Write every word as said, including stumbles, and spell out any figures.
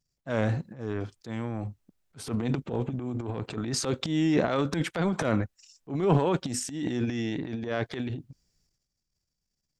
É, é, eu tenho. Eu sou bem do pop do, do rock ali, só que aí eu tenho que te perguntar, né? O meu rock em si, ele, ele é aquele.